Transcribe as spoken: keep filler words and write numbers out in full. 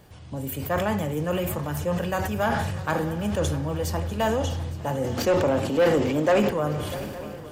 Modificarla añadiendo la información relativa a rendimientos de inmuebles alquilados, la deducción por alquiler de vivienda habitual